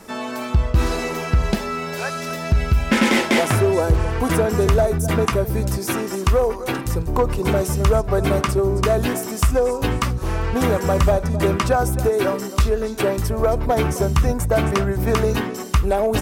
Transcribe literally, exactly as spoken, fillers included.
That's so I put on the lights, make a fit to see the road. Some coke in my syrup and I told I listen slow. Me and my body, them just stay on chilling, trying to rock minds and things that be revealing. Now we